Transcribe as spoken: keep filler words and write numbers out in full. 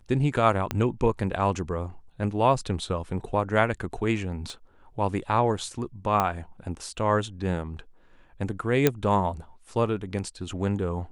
Then he got out notebook and algebra and lost himself in quadratic equations while the hours slipped by and the stars dimmed, and the gray of dawn flooded against his window.